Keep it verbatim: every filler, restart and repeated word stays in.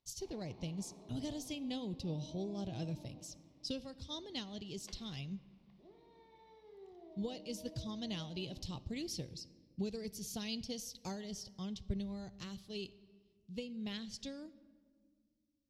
to the right things, and we gotta say no to a whole lot of other things. So if our commonality is time, what is the commonality of top producers? Whether it's a scientist, artist, entrepreneur, athlete, they master